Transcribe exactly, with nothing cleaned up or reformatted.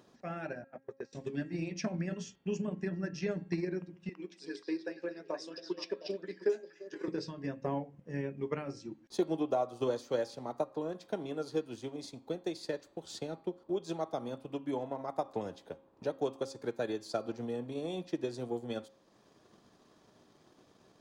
para a proteção do meio ambiente, ao menos nos mantemos na dianteira do que, no que diz respeito à implementação de política pública de proteção ambiental é, no Brasil. Segundo dados do S O S Mata Atlântica, Minas reduziu em cinquenta e sete por cento o desmatamento do bioma Mata Atlântica. De acordo com a Secretaria de Estado de Meio Ambiente e Desenvolvimento